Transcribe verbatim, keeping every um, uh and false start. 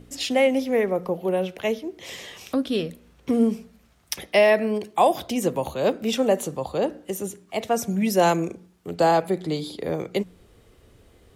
schnell nicht mehr über Corona sprechen. Okay. Ähm, auch diese Woche, wie schon letzte Woche, ist es etwas mühsam, da wirklich äh, in